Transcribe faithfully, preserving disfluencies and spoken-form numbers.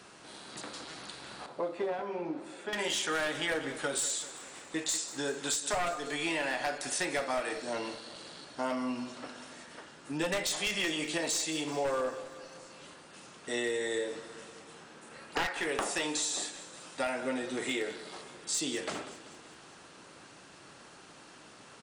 Okay, I'm finished right here because it's the, the start, the beginning, I had to think about it. And um, in the next video you can see more uh, accurate things that I'm going to do here. See ya.